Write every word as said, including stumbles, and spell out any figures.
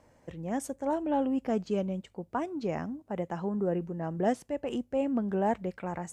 Akhirnya, setelah melalui kajian yang cukup panjang, pada tahun dua ribu enam belas P P I P menggelar deklarasi